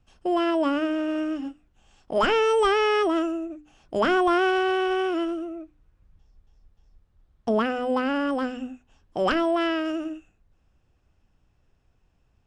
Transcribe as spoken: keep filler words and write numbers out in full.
La la, la la la, la la, la la la, la la.